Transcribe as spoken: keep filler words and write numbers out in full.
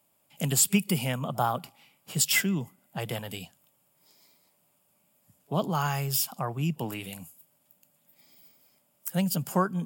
and to speak to him about his true identity. What lies are we believing? I think it's important